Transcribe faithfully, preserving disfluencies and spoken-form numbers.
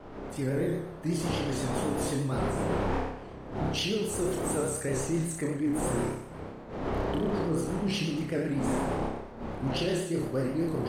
февраль тысяча восемьсот семнадцатого. Учился в Царскосельском лицее. Дружба с будущим декабристом. Участие в борьбе против